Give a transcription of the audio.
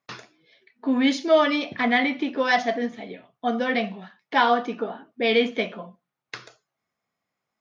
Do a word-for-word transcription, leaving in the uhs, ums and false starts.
Kubismo honi analitikoa esaten zaio, ondorengoa, kaotikoa, bereizteko.